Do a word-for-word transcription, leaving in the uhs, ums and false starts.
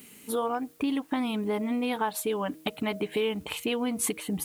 Ẓẓuren-d tilufa n yimdanen d yiɣersiwen akken ad d-ifriren tektiwin seg temsal.